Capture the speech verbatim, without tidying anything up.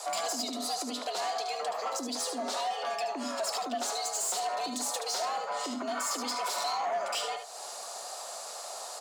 Christi, du sollst mich beleidigen, doch machst mich zu einem Heiligen. Was kommt als nächstes? Betest du mich an? Nennst du mich eine Frau? Okay.